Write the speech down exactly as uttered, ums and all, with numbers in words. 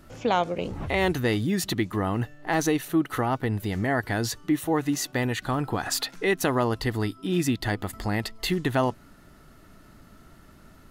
flowering. And they used to be grown as a food crop in the Americas before the Spanish conquest. It's a relatively easy type of plant to develop.